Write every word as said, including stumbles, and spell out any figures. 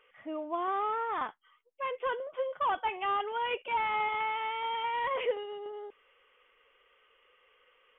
คือว่าแฟนฉันเพิ่งขอแต่งงานเว้ยแก